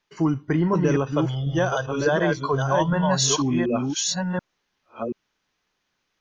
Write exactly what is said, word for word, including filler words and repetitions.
Fu il primo della famiglia ad usare il cognomen Sulla.